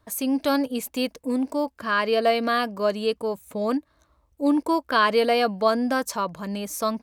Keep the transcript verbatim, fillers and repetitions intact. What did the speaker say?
वासिङ्टनस्थित उनको कार्यालयमा गरिएको फोन उनको कार्यालय बन्द छ भन्ने सङ्केत दिन्छ।